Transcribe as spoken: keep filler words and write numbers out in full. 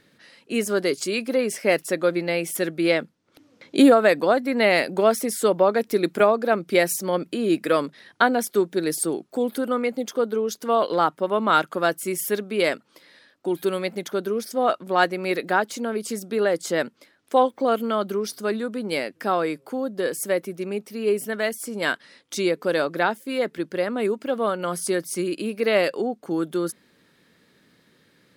izvodeći igre iz Hercegovine i Srbije. I ove godine gosti su obogatili program pjesmom i igrom, a nastupili su Kulturno-umjetničko društvo Lapovo Markovac iz Srbije, Kulturno-umjetničko društvo Vladimir Gaćinović iz Bileće, Folklorno društvo Ljubinje, kao i Kud Sveti Dimitrije iz Nevesinja, čije koreografije pripremaju upravo nosioci igre u Kudu.